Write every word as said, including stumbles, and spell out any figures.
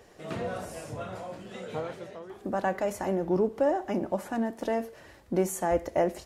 Baraka ist eine Gruppe, ein offener Treff, die seit elf